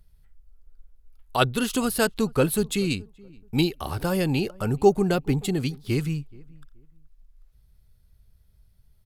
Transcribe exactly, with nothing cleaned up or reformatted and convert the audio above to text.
అదృష్టవశాత్తు కలిసొచ్చి మీ ఆదాయాన్ని అనుకోకుండా పెంచినవి ఏవి?